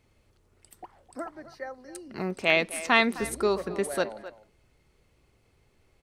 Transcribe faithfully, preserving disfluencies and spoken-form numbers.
Okay, it's time for school for this little...